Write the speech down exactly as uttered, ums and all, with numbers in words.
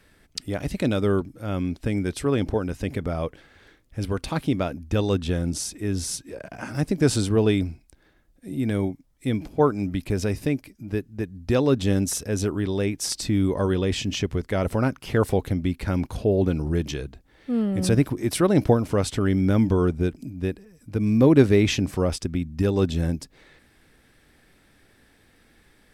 Yeah, I think another um, thing that's really important to think about as we're talking about diligence is, I think this is really, you know, important because I think that, that diligence as it relates to our relationship with God, if we're not careful, can become cold and rigid. Mm. And so I think it's really important for us to remember that that the motivation for us to be diligent